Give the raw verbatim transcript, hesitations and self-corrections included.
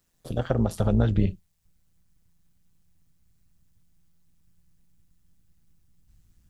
في الاخر ما استفدناش بيه.